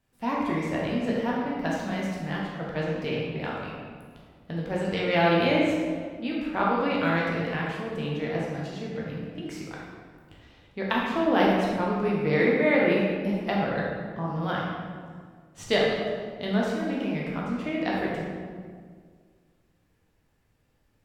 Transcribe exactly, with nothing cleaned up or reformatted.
factory settings that haven't been customized to match our present day reality. And the present day reality is, you probably aren't in actual danger as much as your brain thinks you are. Your actual life is probably very rarely, if ever, on the line. Still, unless you're making a concentrated effort to